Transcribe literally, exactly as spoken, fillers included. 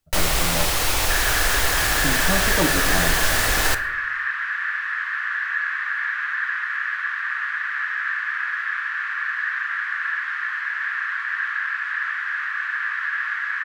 あの、その、その酸素化物を取らないといけない。